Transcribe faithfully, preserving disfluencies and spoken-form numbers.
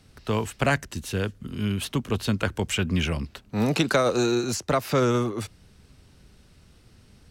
to w praktyce w stu procentach poprzedni rząd. Kilka y, spraw y,